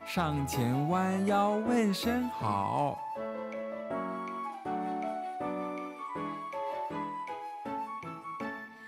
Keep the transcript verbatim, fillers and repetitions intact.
上前弯腰问声好。